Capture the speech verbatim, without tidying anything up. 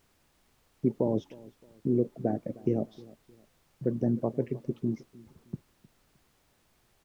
He paused, looked back at the house, but then pocketed the keys.